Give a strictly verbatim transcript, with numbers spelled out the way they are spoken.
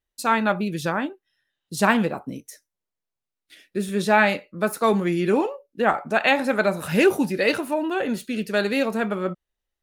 zijn naar wie we zijn, zijn we dat niet. Dus we zijn, wat komen we hier doen? Ja, daar ergens hebben we dat een heel goed idee gevonden. In de spirituele wereld hebben we